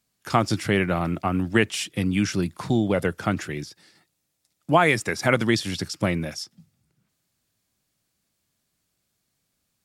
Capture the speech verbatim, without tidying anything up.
concentrated on on rich and usually cool weather countries. Why is this? How do the researchers explain this?